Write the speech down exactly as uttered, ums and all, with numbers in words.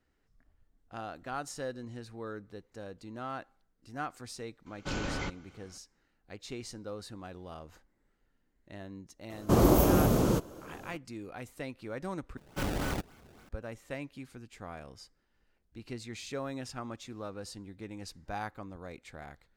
Uh, God said in his word that uh, do not do not forsake my chastening, because I chasten those whom I love. And and God, I, I do. I thank you. I don't appreciate it, but I thank you for the trials, because you're showing us how much you love us and you're getting us back on the right track.